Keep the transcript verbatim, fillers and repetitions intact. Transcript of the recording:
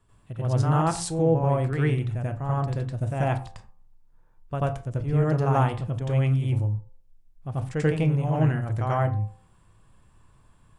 It was not schoolboy greed that prompted the theft, but the pure delight of doing evil, of tricking the owner of the garden.